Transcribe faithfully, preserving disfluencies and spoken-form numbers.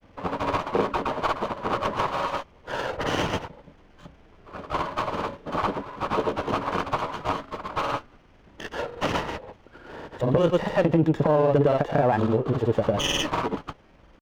I was attempting to follow the diagram, which is a